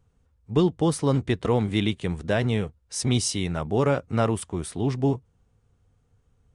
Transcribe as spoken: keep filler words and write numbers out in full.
был послан Петром Великим в Данию с миссией набора на русскую службу